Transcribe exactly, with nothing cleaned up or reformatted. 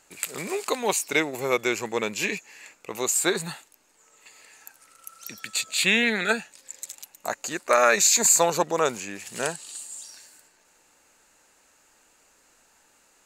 Eu nunca mostrei o verdadeiro João Bonandi pra vocês, né? E pititinho, né? Aqui tá a extinção João Bonandi, né?